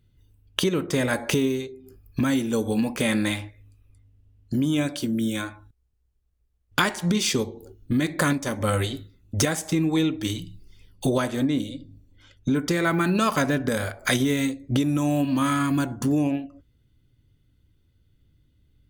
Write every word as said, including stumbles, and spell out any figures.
ki lutela ker ma i lobo mukene, miya ki miya. Archbishop me Canterbury, Justin Welby, owacho ni lutela manok adada aye ginom ma madwong